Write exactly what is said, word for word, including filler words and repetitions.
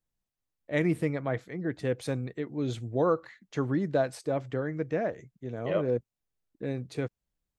anything at my fingertips, and it was work to read that stuff during the day, you know, yep. to, and to